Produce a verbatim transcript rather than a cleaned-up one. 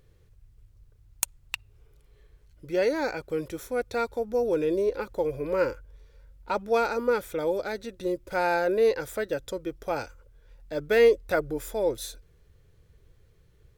Beaeɛ a akwantufoɔ taa kɔbɔ wɔn ani akɔ nhoma a aboa ama aflawo agye din paa ne Afadjato bepɔ a ɛbɛn Tagbo Falls.